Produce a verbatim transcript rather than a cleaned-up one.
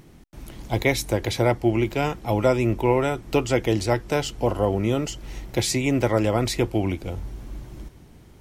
Aquesta, que serà pública, haurà d'incloure tots aquells actes o reunions que siguin de rellevància pública.